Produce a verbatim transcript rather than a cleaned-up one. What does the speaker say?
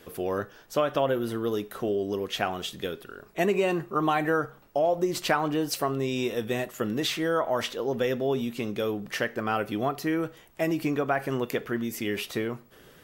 before, so I thought it was a really cool little challenge to go through. And again, reminder, all these challenges from the event from this year are still available. You can go check them out if you want to, and you can go back and look at previous years too.